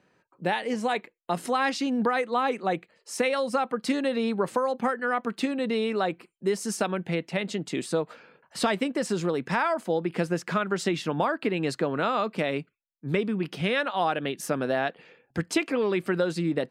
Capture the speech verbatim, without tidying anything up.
that is like a flashing bright light, like sales opportunity, referral partner opportunity. Like this is someone pay attention to. So, so I think this is really powerful because this conversational marketing is going, oh, okay, maybe we can automate some of that, particularly for those of you that